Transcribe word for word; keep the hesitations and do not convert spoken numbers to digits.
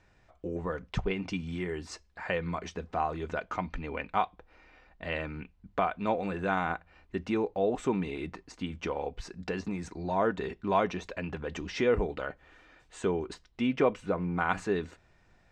over twenty years how much the value of that company went up. Um, but not only that, the deal also made Steve Jobs Disney's large, largest individual shareholder. So Steve Jobs was a massive